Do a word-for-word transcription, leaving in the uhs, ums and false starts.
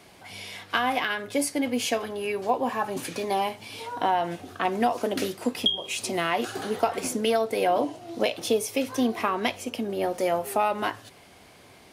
I am just going to be showing you what we're having for dinner. Um, I'm not going to be cooking much tonight. We've got this meal deal, which is fifteen pound Mexican meal deal from